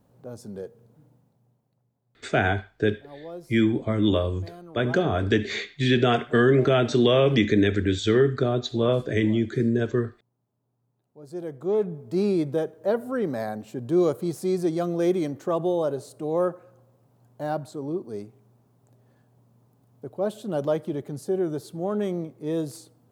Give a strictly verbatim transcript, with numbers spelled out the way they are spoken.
doesn't it? Fact that you are loved by God, that you did not earn God's love, you can never deserve God's love, and you can never. Was it a good deed that every man should do if he sees a young lady in trouble at a store? Absolutely. The question I'd like you to consider this morning is,